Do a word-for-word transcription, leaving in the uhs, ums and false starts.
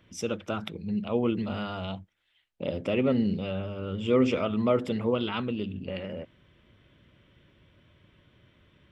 السلسلة بتاعته من أول ما آه، تقريبا آه، جورج آر مارتن هو اللي عامل